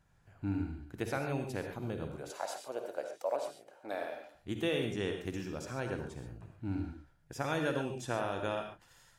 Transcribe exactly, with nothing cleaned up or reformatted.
음. 그때 쌍용차 판매가 무려 사십 퍼센트까지 떨어집니다. 네. 이때 이제 대주주가 상하이 자동차였는데 음. 상하이 자동차가